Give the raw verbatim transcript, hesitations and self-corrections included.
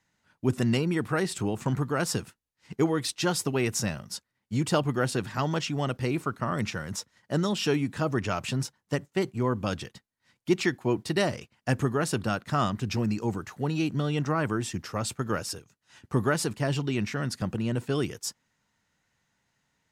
with the Name Your Price tool from Progressive. It works just the way it sounds. You tell Progressive how much you want to pay for car insurance, and they'll show you coverage options that fit your budget. Get your quote today at Progressive dot com to join the over twenty-eight million drivers who trust Progressive. Progressive Casualty Insurance Company and Affiliates.